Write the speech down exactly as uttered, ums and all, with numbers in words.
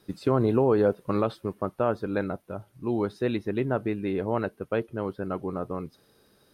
Fiktsiooni loojad on lasknud fantaasial lennata, luues sellise linnapildi ja hoonete paiknevuse, nagu nad on.